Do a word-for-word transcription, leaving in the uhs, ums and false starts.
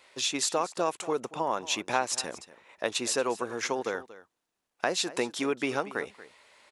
As she stalked off toward the pond, she passed him, and she said over her shoulder, "I should think you would be hungry."